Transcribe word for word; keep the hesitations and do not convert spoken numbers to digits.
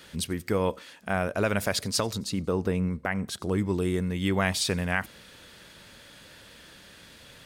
We've got uh, eleven F S Consultancy building banks globally in the U S and in Africa.